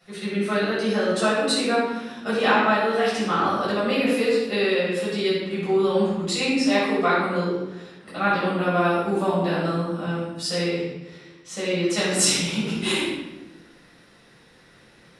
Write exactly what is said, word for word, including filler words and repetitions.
Fordi mine forældre, de havde tøjbutikker, og de arbejdede rigtig meget, og det var mega fedt, øh, fordi at vi boede oven på butikken, så jeg kunne bare gå ned. Rent rundt, der var uvogn dernede, og sagde, sagde irriterende ting.